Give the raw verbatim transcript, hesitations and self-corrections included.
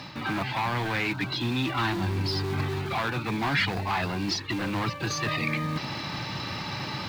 from the faraway Bikini Islands, part of the Marshall Islands in the North Pacific.